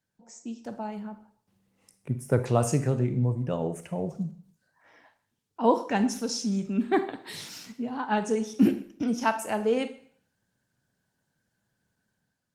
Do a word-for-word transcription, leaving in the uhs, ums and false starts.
die ich dabei habe. Gibt es da Klassiker, die immer wieder auftauchen? Auch ganz verschieden. Ja, also ich, ich habe es erlebt,